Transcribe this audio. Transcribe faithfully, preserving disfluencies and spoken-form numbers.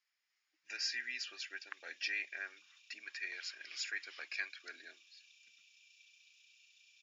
The series was written by J M DeMatteis and illustrated by Kent Williams.